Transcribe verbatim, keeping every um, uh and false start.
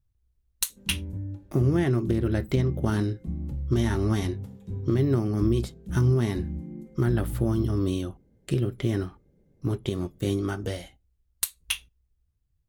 Ongwen obedo latin kwan me angwen me nongo mich angwen ma lapwony omiyo ki lutino mutimo penj maber.